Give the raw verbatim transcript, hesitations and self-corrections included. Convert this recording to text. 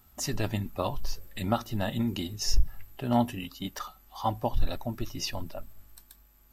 Betsy Davenport et Martina Hingis, tenantes du titre, remportent la compétition dames.